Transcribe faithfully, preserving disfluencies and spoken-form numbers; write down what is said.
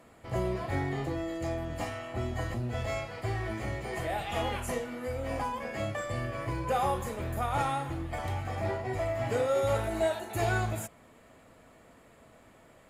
Cat on a tin roof, dogs in a car, nothing left to do.